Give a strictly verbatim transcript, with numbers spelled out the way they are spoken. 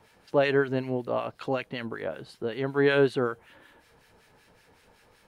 later, then we'll uh, collect embryos. The embryos are